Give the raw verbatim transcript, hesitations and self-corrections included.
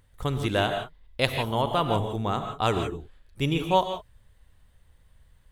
খন জিলা, এশ নটা মহকুমা আৰু তিনিশ